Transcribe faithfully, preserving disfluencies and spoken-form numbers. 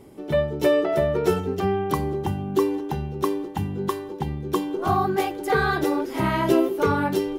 Old MacDonald had a farm.